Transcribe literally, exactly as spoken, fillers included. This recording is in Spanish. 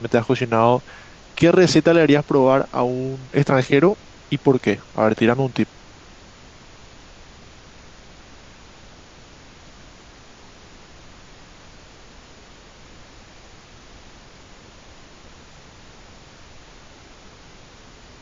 te has cocinado, ¿qué receta le harías probar a un extranjero y por qué? A ver, tirame un tip.